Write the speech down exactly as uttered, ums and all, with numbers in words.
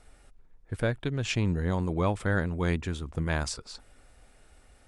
Effective machinery on the welfare and wages of the masses.